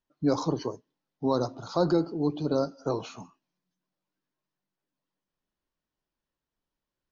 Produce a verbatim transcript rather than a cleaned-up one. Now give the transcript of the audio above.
мҩахырҟьоит, уара ԥырхагак уҭара рылшом.